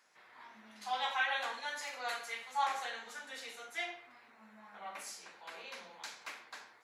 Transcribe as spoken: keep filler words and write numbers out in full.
전혀 관련이 없는 친구였지. 부사로서는 무슨 뜻이 있었지? 그렇지. 거의 뭐만.